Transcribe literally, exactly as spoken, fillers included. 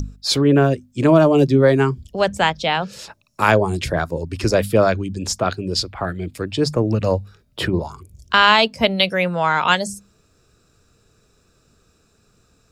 Serena, you know what I want to do right now? What's that, Joe? I want to travel because I feel like we've been stuck in this apartment for just a little too long. I couldn't agree more. Honestly.